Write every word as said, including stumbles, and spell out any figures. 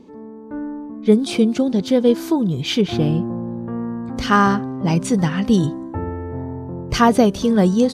人群中的这位妇女是谁？她来自哪里？她在听了耶